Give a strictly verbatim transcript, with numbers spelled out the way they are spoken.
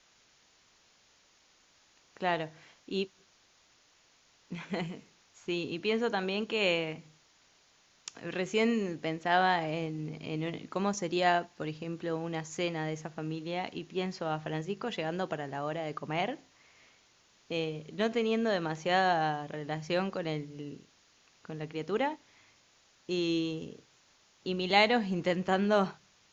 claro. Y sí, y pienso también que recién pensaba en, en un- cómo sería, por ejemplo, una cena de esa familia y pienso a Francisco llegando para la hora de comer, eh, no teniendo demasiada relación con el, con la criatura y, y Milagros intentando